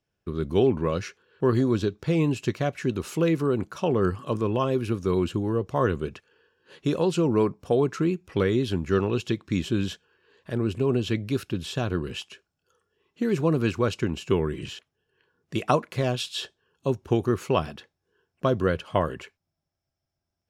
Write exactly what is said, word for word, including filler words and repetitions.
of the gold rush, where he was at pains to capture the flavor and color of the lives of those who were a part of it. He also wrote poetry, plays, and journalistic pieces, and was known as a gifted satirist. Here is one of his Western stories, The Outcasts of Poker Flat, by Bret Harte.